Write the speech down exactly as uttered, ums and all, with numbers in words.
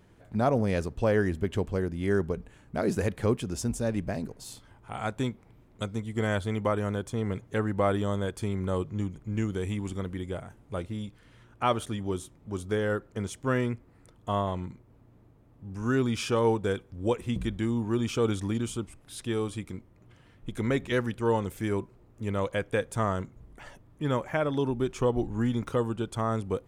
Not only as a player, he's Big twelve Player of the Year, but now he's the head coach of the Cincinnati Bengals. I think I think you can ask anybody on that team, and everybody on that team know, knew knew that he was going to be the guy. Like, he obviously was was there in the spring, um, really showed that what he could do, really showed his leadership skills. He can he can make every throw on the field, you know, at that time. You know, had a little bit trouble reading coverage at times, but